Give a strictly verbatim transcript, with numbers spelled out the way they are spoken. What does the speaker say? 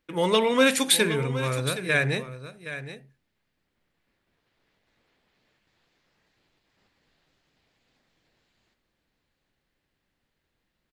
Onlar olmayı da çok Onlar seviyorum bu olmayı da çok arada. seviyorum bu Yani arada. Yani